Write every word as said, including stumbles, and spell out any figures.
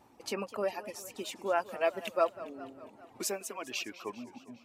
ce min kawai haka suke shigowa kan Rabi'atu ba ku kusan sama da shekaru hudu